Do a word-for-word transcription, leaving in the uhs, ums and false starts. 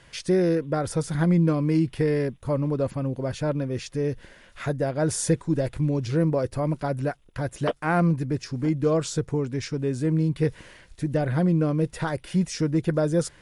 شته بر اساس همین نامه‌ای که کانون مدافعان حقوق بشر نوشته حداقل سه کودک مجرم با اتهام قتل قتل عمد به چوبه دار سپرده شده. ضمن اینکه تو در همین نامه تأکید شده که بعضی از